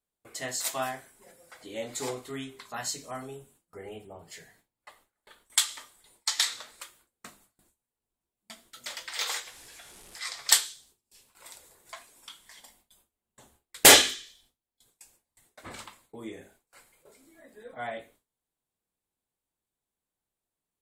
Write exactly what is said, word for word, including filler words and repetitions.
Test fire the M two oh three Classic Army grenade launcher. Oh yeah. Alright.